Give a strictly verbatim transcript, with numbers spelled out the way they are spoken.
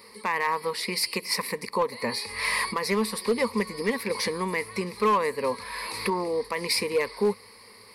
παράδοσης και της αυθεντικότητας. Μαζί μας στο στούντιο έχουμε την τιμή να φιλοξενούμε την πρόεδρο του Πανσυριακού